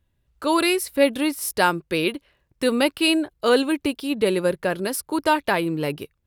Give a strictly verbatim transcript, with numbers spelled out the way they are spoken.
Queries فٮ۪درچ stamp pad تہٕ مٮ۪ک کین ٲلوٕ tikki deliver کرنَس کوٗتاہ ٹایم لَگہِ۔